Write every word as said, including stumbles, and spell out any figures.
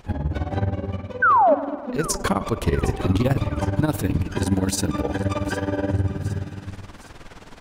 It's complicated, and yet nothing is more simple.